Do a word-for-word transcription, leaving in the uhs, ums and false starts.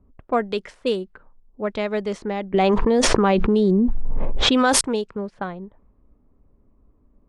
For Dick's sake, whatever this mad blankness might mean, she must make no sign.